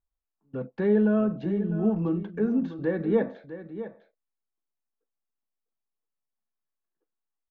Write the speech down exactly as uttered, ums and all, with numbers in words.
The Taylor jean movement isn't dead yet.